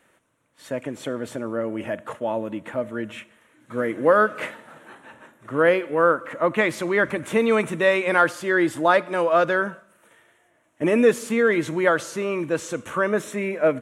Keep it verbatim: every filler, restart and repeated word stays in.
Second service in a row, we had quality coverage. Great work. Great work. Okay, so we are continuing today in our series, Like No Other. And in this series, we are seeing the supremacy of